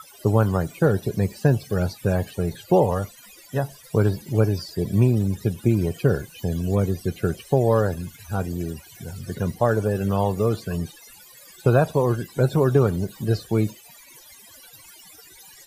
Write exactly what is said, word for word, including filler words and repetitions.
the One Right Church, it makes sense for us to actually explore yeah. what is what does it mean to be a church, and what is the church for, and how do you, you know, become part of it, and all of those things. So that's what we're that's what we're doing this week.